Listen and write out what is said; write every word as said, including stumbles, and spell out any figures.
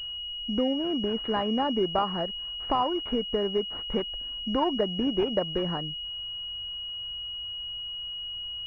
ਦੋਵੇਂ ਬੇਸ ਲਾਈਨਾਂ ਦੇ ਬਾਹਰ ਫਾਉਲ ਖੇਤਰ ਵਿੱਚ ਸਥਿਤ ਦੋ ਗੱਡੀ ਦੇ ਡੱਬੇ ਹਨ।